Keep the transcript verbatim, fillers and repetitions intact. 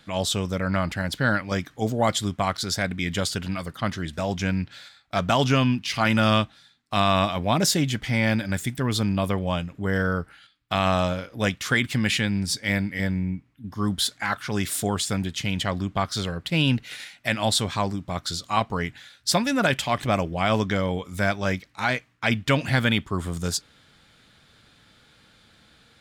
also that are non-transparent. Like Overwatch loot boxes had to be adjusted in other countries, Belgium, uh, Belgium, China, uh, I want to say Japan, and I think there was another one where uh, like trade commissions and, and groups actually force them to change how loot boxes are obtained and also how loot boxes operate. Something that I talked about a while ago that like I, I don't have any proof of this.